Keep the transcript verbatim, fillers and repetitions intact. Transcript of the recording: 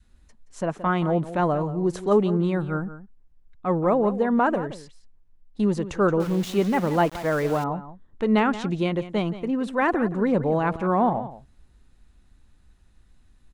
said a fine old fellow who was floating near her. A row of their mothers. He was a turtle whom she had never liked very well, but now she began to think that he was rather agreeable after all.